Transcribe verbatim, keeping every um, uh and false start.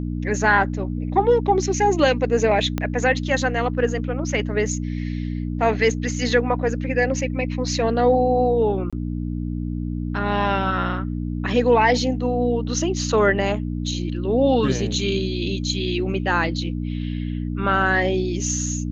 Exato. Como, como se fossem as lâmpadas, eu acho. Apesar de que a janela, por exemplo, eu não sei. Talvez, talvez precise de alguma coisa, porque daí eu não sei como é que funciona o... A, a regulagem do, do sensor, né? De luz e Sim. de, e de umidade. Mas...